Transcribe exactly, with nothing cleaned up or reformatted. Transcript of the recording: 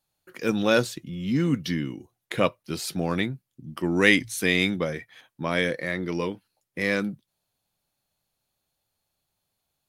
unless you do cup this morning. Great saying by Maya Angelou. And